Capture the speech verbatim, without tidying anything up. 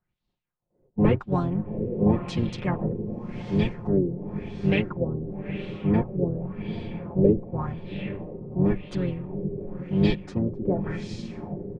Make one, knit two together, knit three, make one, knit one, make one, knit three, knit two together,